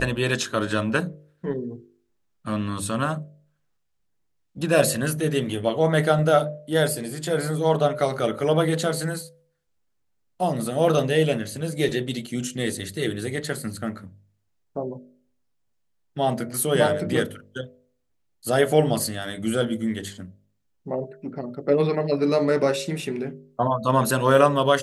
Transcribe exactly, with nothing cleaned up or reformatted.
Seni bir yere çıkaracağım de. Hmm. Ondan sonra gidersiniz dediğim gibi bak o mekanda yersiniz, içersiniz, oradan kalkar klaba geçersiniz. Ondan sonra oradan da eğlenirsiniz. Gece bir iki üç neyse işte evinize geçersiniz kanka. Tamam. Mantıklısı o yani. Diğer Mantıklı. türlü de zayıf olmasın yani. Güzel bir gün geçirin. Mantıklı kanka. Ben o zaman hazırlanmaya başlayayım şimdi. Tamam tamam sen oyalanma baş